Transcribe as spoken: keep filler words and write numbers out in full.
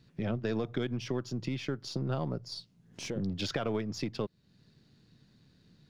you know, they look good in shorts and T-shirts and helmets. Sure. And you just got to wait and see till